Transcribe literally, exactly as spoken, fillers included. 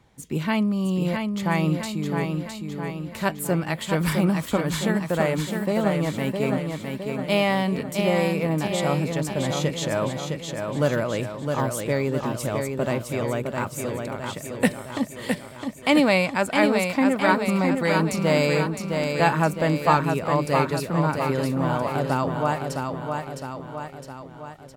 behind me, behind me trying, behind to, trying to trying cut to some extra cut vinyl from a shirt that I am failing at making. And today, in a nutshell, has just been a shit show. Shit show, literally. I'll spare you the details, but I feel like absolute dog shit. Anyway, as I was kind of racking my brain today, that has been foggy all day, just from not feeling well about what about what about what about what.